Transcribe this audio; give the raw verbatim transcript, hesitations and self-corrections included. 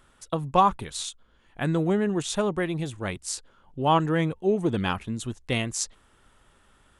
of Bacchus, and the women were celebrating his rites, wandering over the mountains with dance